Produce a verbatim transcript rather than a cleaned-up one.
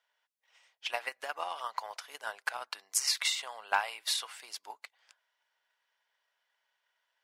Je l'avais d'abord rencontré dans le cadre d'une discussion live sur Facebook.